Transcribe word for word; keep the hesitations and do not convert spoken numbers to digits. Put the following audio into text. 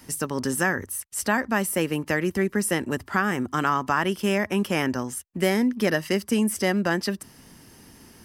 irresistible desserts. Start by saving thirty-three percent with Prime on all body care and candles. Then get a fifteen stem bunch of